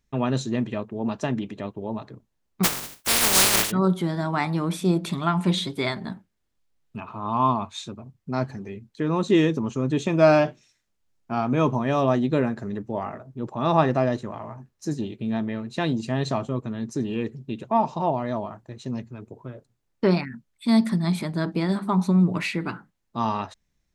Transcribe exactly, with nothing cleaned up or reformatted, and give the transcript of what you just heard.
玩的时间比较多嘛，占比比较多嘛，对吧？然后觉得玩游戏挺浪费时间的。那好，是的，那肯定这个东西怎么说？就现在啊、没有朋友了，一个人可能就不玩了。有朋友的话，就大家一起玩玩。自己应该没有，像以前小时候可能自己也也就哦，好好玩要玩，但现在可能不会了对呀，现在可能选择别的放松模式吧。啊。